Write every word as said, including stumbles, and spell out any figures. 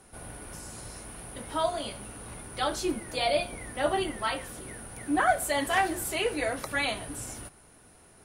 Napoleon, don't you get it? Nobody likes you. Nonsense, I'm the savior of France.